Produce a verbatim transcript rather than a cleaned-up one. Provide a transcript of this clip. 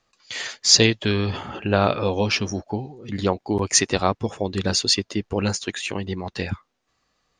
C'est de La Rochefoucauld, Liancourt, et cætera pour fonder la Société pour l'instruction élémentaire.